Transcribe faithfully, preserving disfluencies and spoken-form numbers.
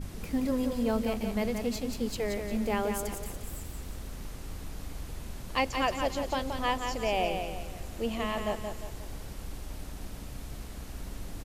Kundalini Yoga and Meditation teacher in Dallas, Texas. I taught such a fun class today. We had the